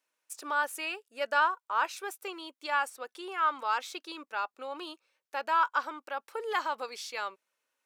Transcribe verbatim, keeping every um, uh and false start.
मासे यदा आश्वस्तिनीत्या स्वकीयां वार्षिकीं प्राप्नोमि तदा अहं प्रफुल्लः भविष्यामि।